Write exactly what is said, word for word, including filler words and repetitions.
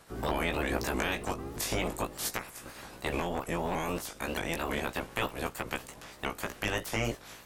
But you know, you have to have a really good team, good staff. They know what you want, and you know, you have to build your capability, your capability